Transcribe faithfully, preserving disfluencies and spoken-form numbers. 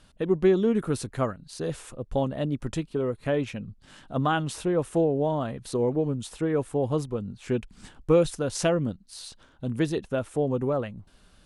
It would be a ludicrous occurrence if, upon any particular occasion, a man's three or four wives or a woman's three or four husbands should burst their cerements and visit their former dwelling.